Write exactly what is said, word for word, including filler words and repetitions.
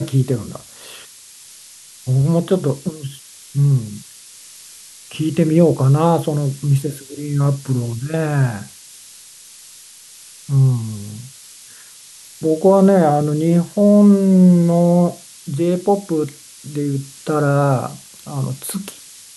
聞いてるんだ。僕もちょっと、うん、うん、聞いてみようかな、そのミセスグリーンアップルをね。うん。僕はね、あの日本の J-ポップ で言ったら、あの月